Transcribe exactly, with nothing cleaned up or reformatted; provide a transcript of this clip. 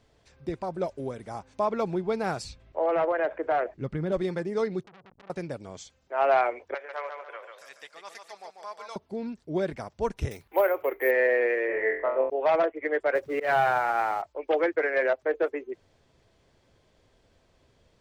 de Pablo Huerga. Pablo, muy buenas. Hola, buenas, ¿qué tal? Lo primero, bienvenido y muchas gracias por atendernos. Nada, gracias a vosotros. Te conoces como Pablo Kun Huerga, ¿por qué? Bueno, porque cuando jugaba sí que me parecía un poco él, pero en el aspecto físico.